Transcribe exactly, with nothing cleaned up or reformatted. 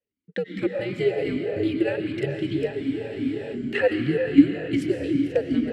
दोनथाबनाय जायगायाव नेग्रा बिथोनगिरिया थारैनो बियो इसोरनि फिसाज्लामोन।